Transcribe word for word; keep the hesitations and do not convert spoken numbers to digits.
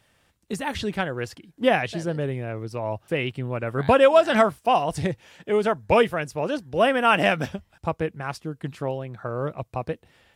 is actually kind of risky. Yeah, she's that admitting is. that it was all fake and whatever, right. but it wasn't yeah. her fault. It was her boyfriend's fault. Just blame it on him. Puppet master controlling her, a puppet.